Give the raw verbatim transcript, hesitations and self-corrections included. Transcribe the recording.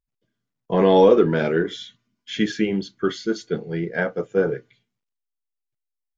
On all other matters, she seems persistently apathetic.